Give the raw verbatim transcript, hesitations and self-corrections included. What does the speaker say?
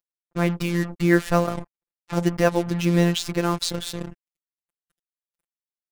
My dear, dear fellow, how the devil did you manage to get off so soon?